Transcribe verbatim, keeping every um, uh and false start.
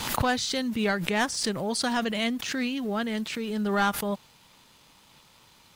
question, be our guest, and also have an entry, one entry in the raffle